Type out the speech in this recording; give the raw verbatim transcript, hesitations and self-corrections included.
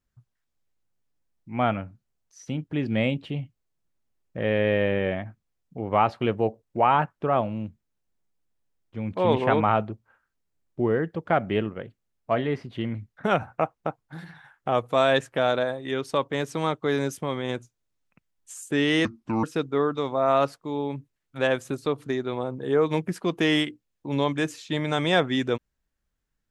Mano, simplesmente é, o Vasco levou quatro a um de um Ô, time louco. chamado Puerto Cabelo, velho. Olha esse time. Rapaz, cara, eu só penso uma coisa nesse momento. Ser torcedor do Vasco deve ser sofrido, mano. Eu nunca escutei o nome desse time na minha vida.